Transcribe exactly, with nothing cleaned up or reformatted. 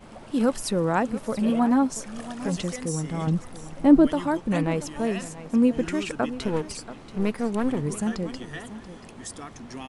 He hopes to arrive before anyone else, Francesca went on, and put the harp in a nice place, and leave Patricia up to it, to make her wonder who sent it.